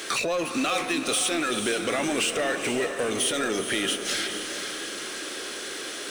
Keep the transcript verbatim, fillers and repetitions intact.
close, not at the center of the bit, but I'm going to start to where, or the center of the piece.